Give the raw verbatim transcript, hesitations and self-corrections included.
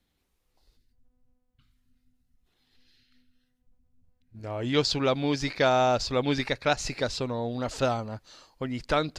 No, io sulla musica, sulla musica classica sono una frana. Ogni tanto